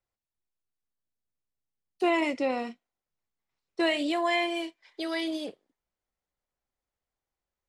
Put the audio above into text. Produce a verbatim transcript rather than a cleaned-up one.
对对，对，因为因为你